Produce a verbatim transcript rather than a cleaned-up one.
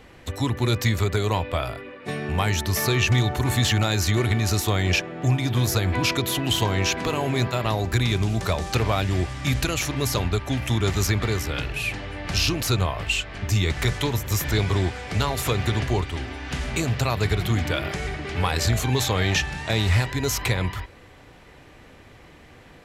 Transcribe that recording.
Corporativa da Europa. Mais de seis mil profissionais e organizações unidos em busca de soluções para aumentar a alegria no local de trabalho e transformação da cultura das empresas. Junte-se a nós, dia catorze de setembro, na Alfândega do Porto. Entrada gratuita. Mais informações em happiness camp ponto com.